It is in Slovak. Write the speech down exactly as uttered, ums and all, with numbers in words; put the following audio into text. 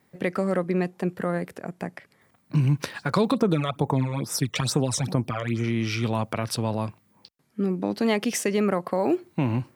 pre koho robíme ten projekt a tak. Uh-huh. A koľko teda napokon si času vlastne v tom Paríži žila, pracovala? No, bolo to nejakých sedem rokov. Uh-huh.